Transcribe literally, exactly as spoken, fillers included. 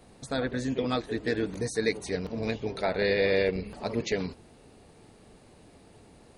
Asta reprezintă un alt criteriu de selecție în momentul în care aducem